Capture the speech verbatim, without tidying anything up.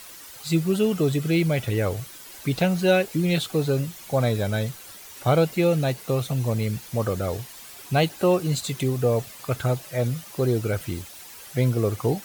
जिगुजौ द'जिब्रै मायथाइयाव, बिथांजोआ इउनेस्क'जों गनायजानाय भारतीय नाट्य संघनि मददाव नाट्य institute of Kathak and choreography, बेंगलुरुखौ